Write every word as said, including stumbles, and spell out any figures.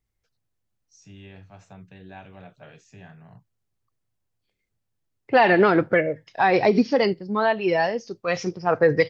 Sí, es bastante largo la travesía, ¿no? Claro, no, no, pero hay, hay diferentes modalidades. Tú puedes empezar desde